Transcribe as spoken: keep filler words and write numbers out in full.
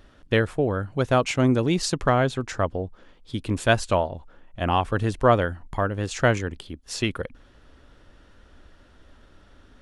Therefore, without showing the least surprise or trouble, he confessed all, and offered his brother part of his treasure to keep the secret.